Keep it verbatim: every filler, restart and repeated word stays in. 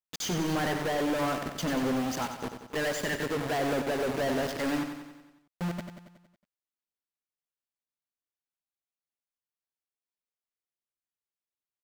Sul mare bello ce ne vuole un sacco, deve essere proprio bello, bello, bello, altrimenti